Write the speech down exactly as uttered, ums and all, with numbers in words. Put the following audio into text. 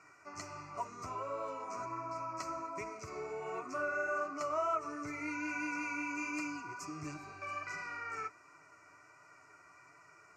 a moment in your memory. It's never